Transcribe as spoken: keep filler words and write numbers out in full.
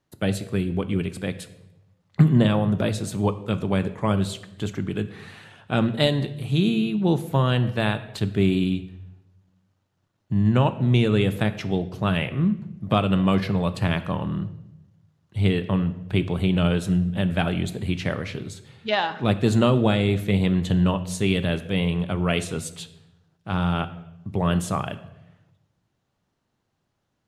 It's basically what you would expect now on the basis of what of the way that crime is distributed. Um, and he will find that to be not merely a factual claim, but an emotional attack on his, on people he knows and, and values that he cherishes. Yeah. Like, there's no way for him to not see it as being a racist uh, blindside.